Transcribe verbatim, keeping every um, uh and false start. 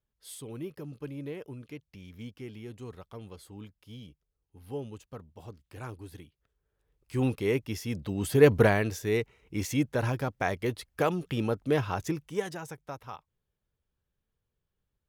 Sony company نے ان کے T V کے لیے جو رقم وصول کی وہ مجھ پر بہت گراں گزری، کیونکہ کسی دوسرے برانڈ سے اسی طرح کا پیکیج کم قیمت میں حاصل کیا جا سکتا تھا۔